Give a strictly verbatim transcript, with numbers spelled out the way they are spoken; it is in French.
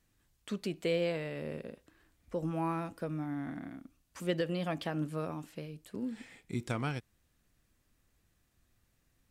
tout était euh, pour moi comme un... pouvait devenir un canevas, en fait, et tout. Et ta mère